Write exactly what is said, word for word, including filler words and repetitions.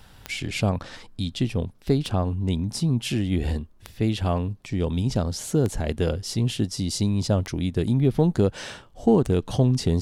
史上以这种非常宁静致远、非常具有冥想色彩的新世纪新印象主义的音乐风格获得空前